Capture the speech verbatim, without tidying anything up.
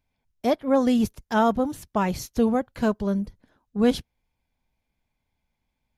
It released albums by Stewart Copeland, Wishbone